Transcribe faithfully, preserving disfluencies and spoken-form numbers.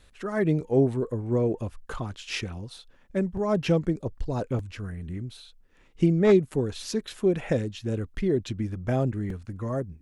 striding over a row of conch shells and broad-jumping a plot of geraniums, he made for a six-foot hedge that appeared to be the boundary of the garden.